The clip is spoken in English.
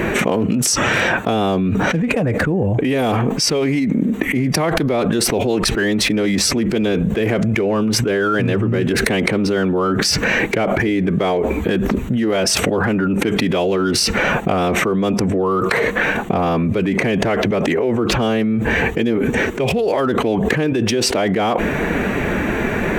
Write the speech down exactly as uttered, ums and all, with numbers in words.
phones. Um, That'd be kind of cool. Yeah. So he he talked about just the whole experience. You know, you sleep in a, they have dorms there, and everybody just kind of comes there and works. Got paid about U S four hundred fifty dollars uh, for a month of work. Um, but he kind of talked about the overtime, and it, the whole article, kind of the gist I got